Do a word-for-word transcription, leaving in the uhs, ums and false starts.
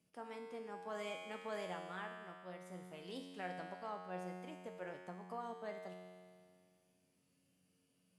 Básicamente no poder, no poder amar, no poder ser feliz. Claro, tampoco vas a poder ser triste, pero tampoco vas a poder estar